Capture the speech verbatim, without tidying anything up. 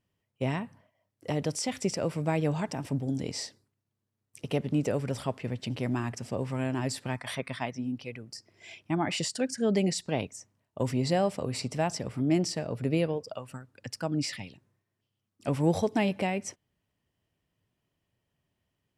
Ja, uh, dat zegt iets over waar jouw hart aan verbonden is. Ik heb het niet over dat grapje wat je een keer maakt of over een uitspraak, een gekkigheid die je een keer doet. Ja, maar als je structureel dingen spreekt, over jezelf, over je situatie, over mensen, over de wereld, over het kan me niet schelen. Over hoe God naar je kijkt.